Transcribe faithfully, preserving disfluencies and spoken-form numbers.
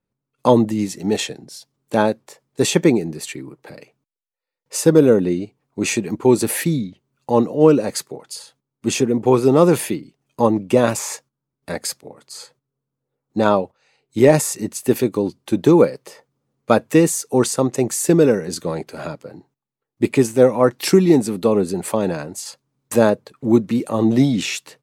on these emissions that the shipping industry would pay. Similarly, we should impose a fee on oil exports. We should impose another fee on gas exports. Now, yes, it's difficult to do it, but this or something similar is going to happen because there are trillions of dollars in finance that would be unleashed